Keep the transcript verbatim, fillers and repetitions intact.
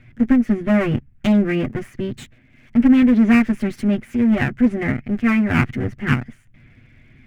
The prince was very angry at this speech, and commanded his officers to make Celia a prisoner and carry her off to his palace.